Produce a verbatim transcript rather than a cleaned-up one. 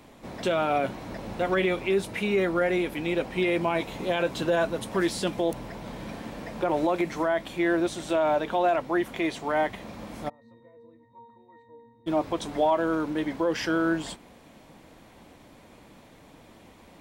uh, that radio is P A ready. If you need a P A mic added to that, that's pretty simple. Got a luggage rack here. This is uh, they call that a briefcase rack. Uh, some guys will even put coolers for, you know, put some water, maybe brochures.